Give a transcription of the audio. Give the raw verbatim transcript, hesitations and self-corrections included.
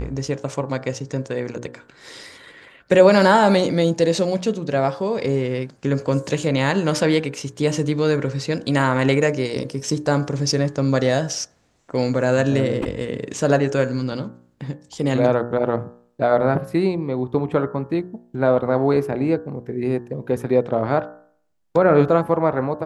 de cierta forma que asistente de biblioteca. Pero bueno, nada, me, me interesó mucho tu trabajo, eh, que lo encontré genial. No sabía que existía ese tipo de profesión y nada, me alegra que, que existan profesiones tan variadas como para Dale. darle eh, salario a todo el mundo, ¿no? Genial. Claro, claro. La verdad, sí, me gustó mucho hablar contigo. La verdad, voy de salida, como te dije, tengo que salir a trabajar. Bueno, de otra forma remota.